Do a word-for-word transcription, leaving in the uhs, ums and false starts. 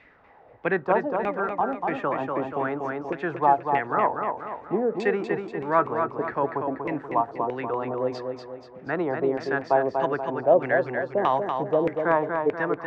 But it does cover unofficial entry points, such as Roxham Row. New York City is struggling to cope with an influx of illegal aliens. Many are being sent by Republican governors of health to democratic